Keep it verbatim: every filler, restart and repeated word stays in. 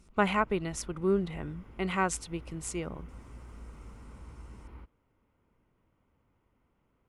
My happiness would wound him, and has to be concealed.